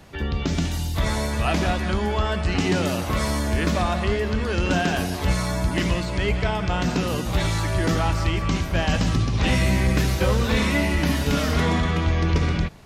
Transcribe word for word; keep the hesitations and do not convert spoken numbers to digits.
I've got no idea if our haven will last. We must make our minds up, secure our safety fast. Please don't leave the room.